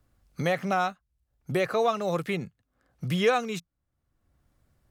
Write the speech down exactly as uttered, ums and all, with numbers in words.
मेघना, बेखौ आंनो हरफिन। बियो आंनि!